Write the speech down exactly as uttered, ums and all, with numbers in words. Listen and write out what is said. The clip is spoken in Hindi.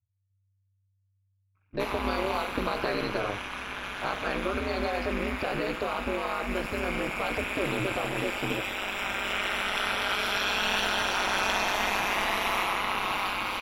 देखो मैं वो आपकी बात एग्री कर रहा हूँ। आप एंड्रॉइड में अगर ऐसे ग्लिच आ जाए तो आप वो आठ दस दिन में अपडेट पा सकते हो, नहीं तो आप मुझे ठीक है।